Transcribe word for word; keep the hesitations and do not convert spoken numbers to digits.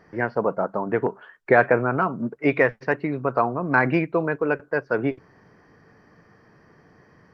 यहाँ से बताता हूँ। देखो क्या करना ना, एक ऐसा चीज बताऊंगा, मैगी तो मेरे को लगता है सभी